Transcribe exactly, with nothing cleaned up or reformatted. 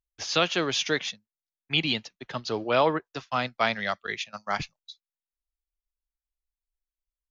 With such a restriction, mediant becomes a well-defined binary operation on rationals.